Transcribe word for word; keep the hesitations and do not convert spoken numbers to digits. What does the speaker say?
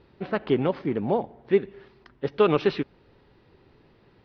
que no firmó. Es decir, esto no sé si